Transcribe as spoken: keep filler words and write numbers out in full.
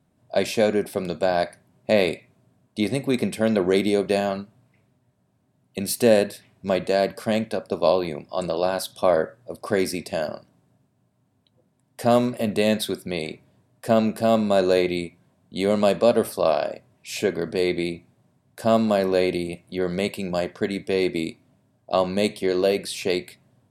I shouted from the back, "Hey, do you think we can turn the radio down?" Instead, my dad cranked up the volume on the last part of Crazy Town. "Come and dance with me. Come, come, my lady. You're my butterfly, sugar baby. Come, my lady, you're making my pretty baby. I'll make your legs shake.